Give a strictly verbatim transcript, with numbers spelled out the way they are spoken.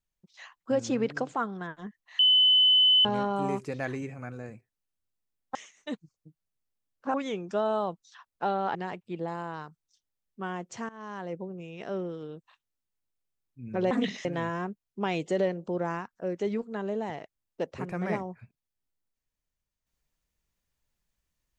เพื่อือชีวิตก็ฟังมนะเนี่ ออ legendary ทั้งนั้นเลย ถ้าผู้หญิงก็เอ่ออนาอากิล่ามาช่าอะไรพวกนี้เอออืมอะไรเลยนะใหม่เจริญปุระเออจะยุคนั้นเลยแหละเกิดทัอุ้ยถ้าแม่นไหมเรา